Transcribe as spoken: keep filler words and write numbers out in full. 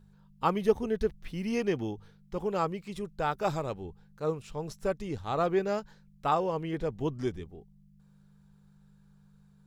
আমি যখন এটা ফিরিয়ে নেব তখন আমি কিছু টাকা হারাব কারণ সংস্থাটি হারাবে না, তাও আমি এটা বদলে দেব।